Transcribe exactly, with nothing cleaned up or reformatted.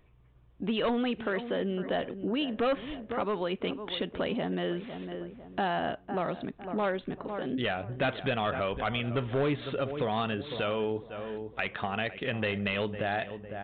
The only person that we both probably think should play him is uh, Lars Mik- Lars Mikkelsen. Yeah, that's been our hope. I mean, the voice of Thrawn is so iconic, and they nailed that